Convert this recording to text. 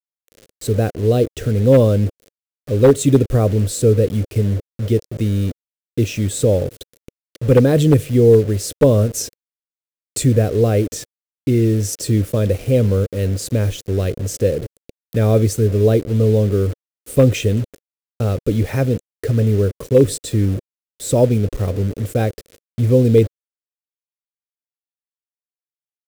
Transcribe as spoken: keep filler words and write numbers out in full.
So that light turning on alerts you to the problem so that you can get the issue solved. But imagine if your response to that light is to find a hammer and smash the light instead. Now, obviously, the light will no longer function, uh, but you haven't come anywhere close to solving the problem. In fact, you've only made